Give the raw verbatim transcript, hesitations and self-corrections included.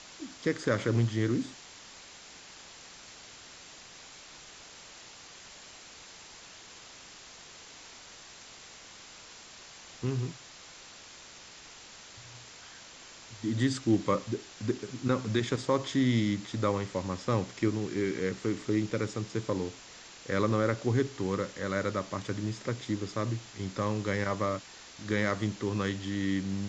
O que é que você acha? É muito dinheiro isso? Uhum. De- Desculpa, de- de- não, deixa só te, te dar uma informação, porque eu não, eu- é, foi, foi interessante o que você falou. Ela não era corretora, ela era da parte administrativa, sabe? Então ganhava, ganhava em torno aí de